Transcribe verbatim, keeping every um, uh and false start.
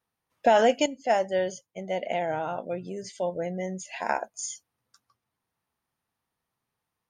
Pelican feathers in that era were used for women's hats.